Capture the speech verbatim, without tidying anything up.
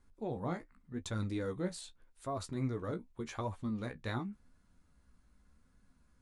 "All right," returned the ogress, fastening the rope which Halfman let down.